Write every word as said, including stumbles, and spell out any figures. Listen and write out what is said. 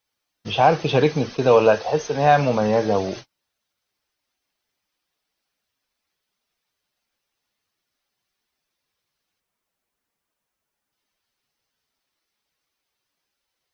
مش عارف يشاركني في كده ولا تحس ان هي مميزة و...